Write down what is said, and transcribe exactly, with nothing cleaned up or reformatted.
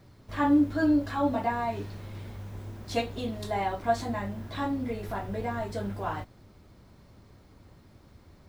ท่านเพิ่งเข้ามาได้เช็คอินแล้วเพราะฉะนั้นท่านรีฟันไม่ได้จนกว่า